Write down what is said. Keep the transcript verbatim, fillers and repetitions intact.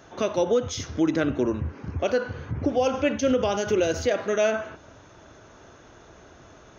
রক্ষা কবচ পরিধান করুন। অর্থাৎ খুব অল্পের জন্য বাধা চলে আসছে, আপনারা